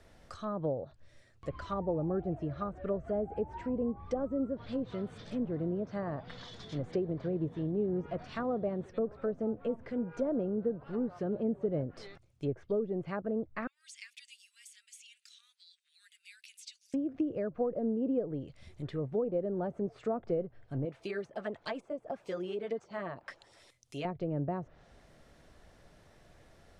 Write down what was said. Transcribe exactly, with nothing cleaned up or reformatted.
Kabul. The Kabul Emergency Hospital says it's treating dozens of patients injured in the attack. In a statement to A B C News, a Taliban spokesperson is condemning the gruesome incident. The explosions happening hours after the U S Embassy in Kabul warned Americans to leave the airport immediately and to avoid it unless instructed, amid fears of an ISIS-affiliated attack. The acting ambassador